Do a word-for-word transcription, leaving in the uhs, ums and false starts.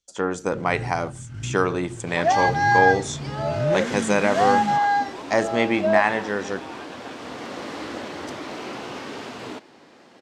investors that might have purely financial goals? Like, has that ever, as maybe managers or